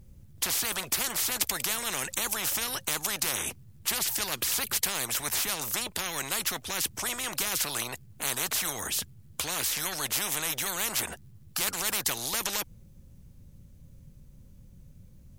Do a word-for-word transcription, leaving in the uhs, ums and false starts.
to saving ten cents per gallon on every fill every day. Just fill up six times with Shell V-Power Nitro Plus Premium Gasoline, and it's yours. Plus, you'll rejuvenate your engine. Get ready to level up